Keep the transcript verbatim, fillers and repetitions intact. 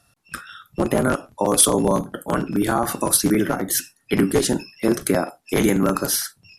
Montana also worked on behalf of civil rights, education, health care, alien workers.